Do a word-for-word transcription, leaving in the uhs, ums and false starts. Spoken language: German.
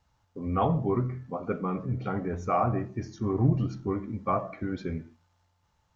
Von Naumburg wandert man entlang der Saale bis zur Rudelsburg in Bad Kösen.